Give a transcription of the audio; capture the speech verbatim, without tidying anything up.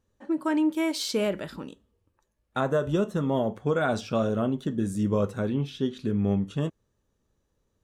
میکنیم که شعر بخونیم. ادبیات ما پر از شاعرانی که به زیباترین شکل ممکن